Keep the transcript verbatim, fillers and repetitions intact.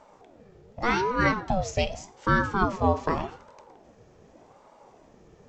nine one two six five four four five.